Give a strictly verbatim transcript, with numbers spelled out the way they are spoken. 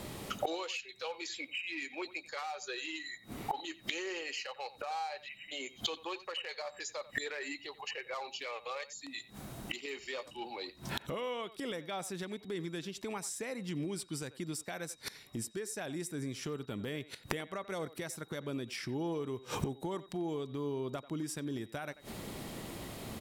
Poxa, então me senti muito em casa aí, comi peixe à vontade, enfim, tô doido pra chegar a sexta-feira aí, que eu vou chegar um dia antes e, e rever a turma aí. Oh, que legal, seja muito bem-vindo. A gente tem uma série de músicos aqui, dos caras especialistas em choro também, tem a própria Orquestra Cuiabana de Choro, o Corpo do, da Polícia Militar...